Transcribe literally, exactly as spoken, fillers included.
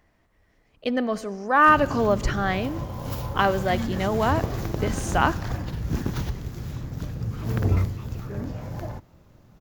In the most radical of time, I was like, you know what? This sucks.